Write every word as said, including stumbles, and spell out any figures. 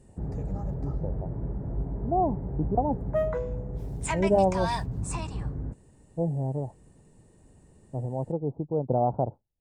되긴 하겠다. 뭐, 뒷라마. 삼백 미터 앞 세류. Es verdad. Nos demuestra que sí pueden trabajar.